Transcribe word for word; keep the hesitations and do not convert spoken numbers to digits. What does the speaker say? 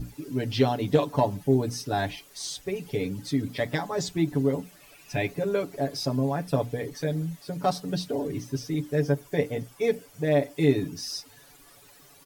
reggiani.com forward slash speaking to check out my speaker reel, take a look at some of my topics and some customer stories to see if there's a fit. And if there is,